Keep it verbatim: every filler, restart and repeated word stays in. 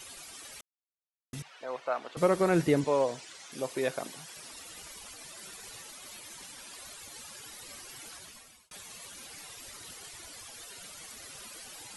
Me gustaba mucho, pero con el tiempo lo fui dejando.